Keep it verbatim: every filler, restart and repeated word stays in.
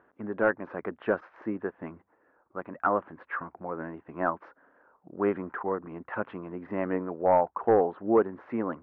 In the darkness, I could just see the thing, like an elephant's trunk more than anything else, waving toward me and touching and examining the wall, coals, wood, and ceiling.